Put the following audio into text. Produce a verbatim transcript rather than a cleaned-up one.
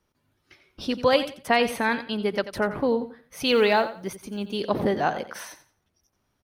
He played Tyson in the "Doctor Who" serial "Destiny of the Daleks".